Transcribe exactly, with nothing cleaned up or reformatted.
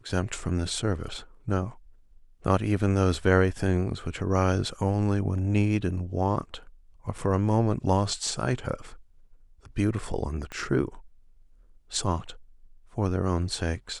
exempt from this service. No, not even those very things which arise only when need and want are for a moment lost sight of, the beautiful and the true, sought for their own sakes.